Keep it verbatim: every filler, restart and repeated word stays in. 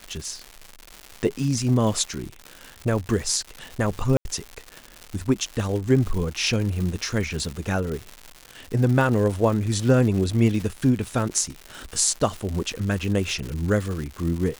gestures, the easy mastery, now brisk, now poetic, with which Dalrymple had shown him the treasures of the gallery, in the manner of one whose learning was merely the food of fancy, the stuff on which imagination and reverie grew rich.